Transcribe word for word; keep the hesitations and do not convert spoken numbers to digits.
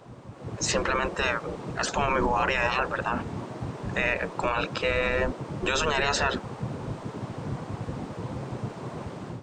simplemente es como mi jugador ideal, ¿verdad? Eh, con el que yo soñaría ser.